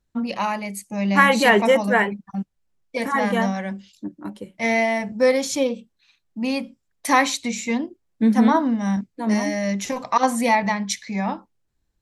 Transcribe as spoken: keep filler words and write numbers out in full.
bir alet böyle Pergel, şeffaf cetvel, olabilen. Cetvel pergel. doğru. Hı, okey. Ee, böyle şey bir taş düşün, Hı hı, tamam mı? tamam. Ee, çok az yerden çıkıyor.